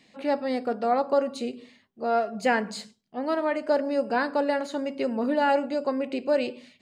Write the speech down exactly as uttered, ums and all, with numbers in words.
रखापी एक दल करुच्ची जांच। अंगनवाड़ी कर्मी और गाँ कल्याण समिति और महिला आरोग्य कमिटी परी